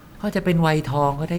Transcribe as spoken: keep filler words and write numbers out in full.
เขาจะเป็นวัยทองก็ได้